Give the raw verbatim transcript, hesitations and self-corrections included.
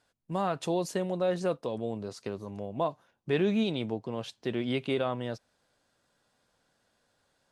まあ、調整も大事だとは思うんですけれども、まあ、ベルギーに僕の知ってる家系ラーメン屋